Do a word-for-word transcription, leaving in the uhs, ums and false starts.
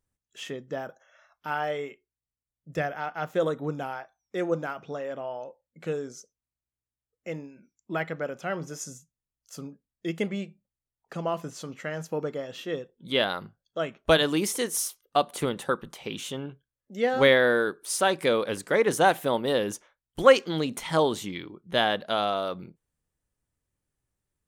shit that I that I, I feel like would not it would not play at all, because in lack of better terms, this is some it can be come off as some transphobic ass shit. Yeah. Like, but at least it's up to interpretation. Yeah. Where Psycho, as great as that film is, blatantly tells you that um